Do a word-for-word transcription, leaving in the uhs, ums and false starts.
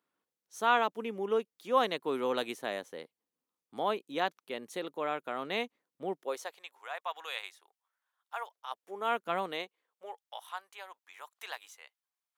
Sir আপুনি মোলৈ কিয় এনেকৈ ৰ লাগি চাই আছে? মই ইয়াত কেঞ্চেল কৰাৰ কাৰণে মোৰ পইচাখিনি ঘূৰাই পাবলৈ আহিছোঁ, আৰু আপোনাৰ কাৰণে মোৰ অশান্তি আৰু বিৰক্তি লাগিছে।